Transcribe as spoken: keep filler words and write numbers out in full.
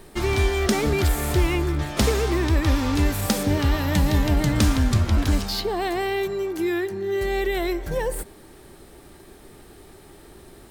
Geçen günlere yaz